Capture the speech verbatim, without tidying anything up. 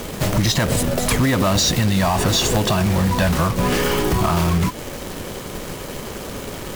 We just have three of us in the office full-time. We're in Denver. Um,